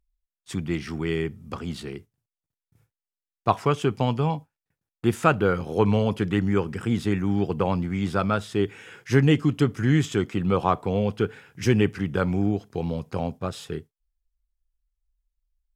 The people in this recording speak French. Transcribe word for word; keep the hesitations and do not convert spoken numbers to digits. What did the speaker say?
sous des jouets brisés. Parfois, cependant, les fadeurs remontent des murs gris et lourds d'ennuis amassés. Je n'écoute plus ce qu'ils me racontent, je n'ai plus d'amour pour mon temps passé.